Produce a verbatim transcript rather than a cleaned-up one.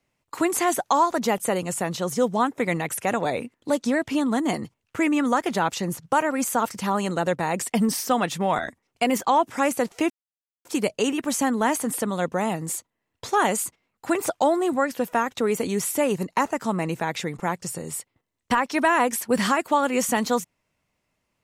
Quince has all the jet-setting essentials you'll want for your next getaway, like European linen, premium luggage options, buttery soft Italian leather bags, and so much more. And is all priced at fifty to eighty percent less than similar brands. Plus, Quince only works with factories that use safe and ethical manufacturing practices. Pack your bags with high-quality essentials